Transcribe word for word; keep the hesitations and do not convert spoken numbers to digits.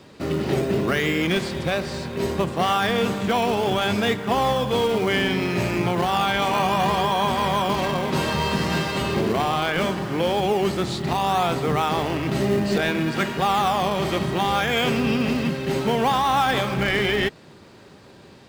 Rain is Tess, the fire's Joe, and they call the wind Mariah. Mariah blows the stars around, sends the clouds a-flying. Mariah made